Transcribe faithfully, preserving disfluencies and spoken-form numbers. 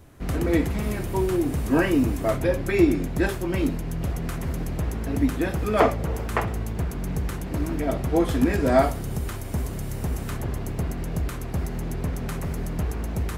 They made canned food green, about that big, just for me. That'd be just enough. I gotta portion this out.